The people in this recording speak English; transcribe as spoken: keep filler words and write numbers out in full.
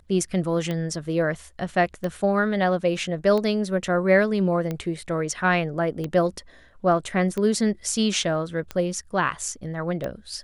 These convulsions of the earth affect the form and elevation of buildings, which are rarely more than two stories high and lightly built, while translucent seashells replace glass in their windows.